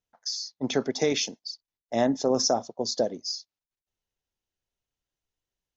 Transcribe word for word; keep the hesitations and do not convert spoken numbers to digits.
interpretations, and philosophical studies.